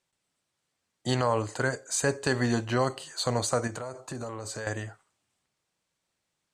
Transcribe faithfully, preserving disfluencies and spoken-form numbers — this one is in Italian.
Inoltre, sette videogiochi sono stati tratti dalla serie.